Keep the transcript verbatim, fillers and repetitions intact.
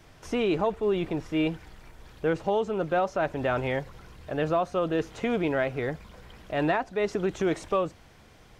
See, hopefully you can see, there's holes in the bell siphon down here, and there's also this tubing right here, and that's basically to expose